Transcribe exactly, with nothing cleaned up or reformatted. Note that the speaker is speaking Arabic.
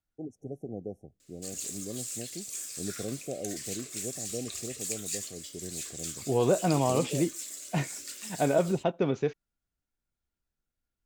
مشكلة في النضافة، يعني أنا اللي أنا سمعته إن فرنسا أو باريس بالذات عندها مشكلة في موضوع النضافة والفيران والكلام ده، والله أنا ما أعرفش فأنت ليه. أنا قبل حتى ما أسافر